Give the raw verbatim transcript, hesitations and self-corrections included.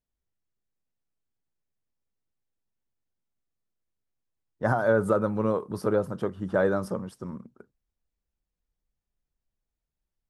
Ya evet, zaten bunu bu soruyu aslında çok hikayeden sormuştum.